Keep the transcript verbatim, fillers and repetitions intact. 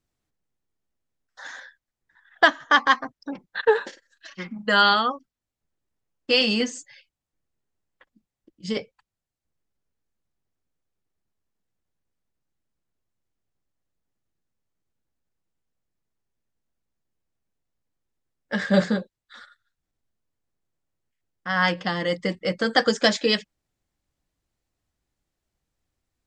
Não, que isso. Ge- Ai, cara, é, t- é tanta coisa que eu acho que eu ia.